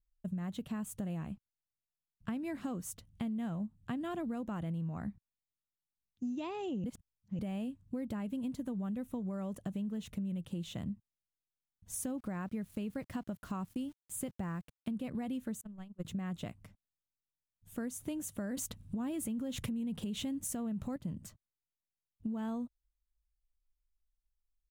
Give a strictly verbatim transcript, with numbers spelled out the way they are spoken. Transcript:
of Magicast dot A I. I'm your host, and no, I'm not a robot anymore. Yay! Today, we're diving into the wonderful world of English communication. So grab your favorite cup of coffee, sit back, and get ready for some language magic. First things first, why is English communication so important? Well,